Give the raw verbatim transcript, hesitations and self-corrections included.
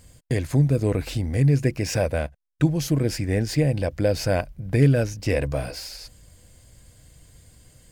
El fundador Jiménez de Quesada tuvo su residencia en la Plaza de las Yerbas.